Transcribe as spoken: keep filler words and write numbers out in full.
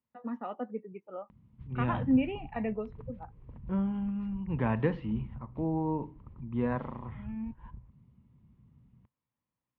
Masa otot gitu-gitu loh. Kakak Iya. sendiri ada goals gitu nggak? Mmm, nggak ada sih, aku biar Mmm.